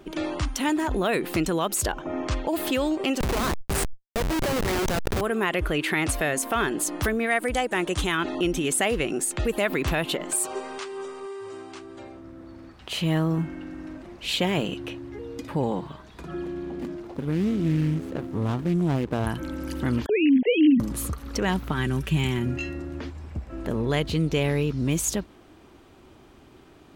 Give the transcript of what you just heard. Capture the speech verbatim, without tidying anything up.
Turn that loaf into lobster or fuel into flights. Everyday Roundup automatically transfers funds from your everyday bank account into your savings with every purchase. Chill, shake, pour. Three years of loving labour from to our final can. The legendary Mister